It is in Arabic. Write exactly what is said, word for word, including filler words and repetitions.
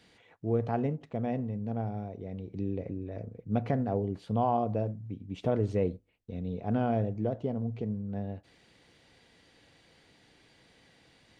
واتعلمت كمان ان انا يعني ال- ال- المكن او الصناعه ده بي- بيشتغل ازاي. يعني انا دلوقتي انا ممكن